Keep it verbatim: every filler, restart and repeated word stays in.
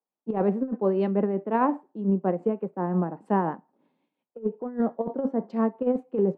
y a veces me podían ver detrás y ni parecía que estaba embarazada. Eh, con los otros achaques que les